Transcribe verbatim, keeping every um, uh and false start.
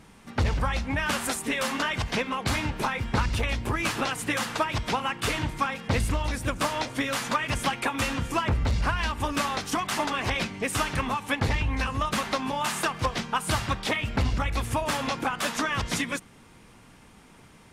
And right now it's a steel knife in my windpipe. I can't breathe, but I still fight while I can fight. As long as the wrong feels right, it's like I'm in flight. High off of love, drunk from my hate. It's like I'm huffing pain. I love her, the more I suffer, I suffocate. Right before I'm about to drown, she was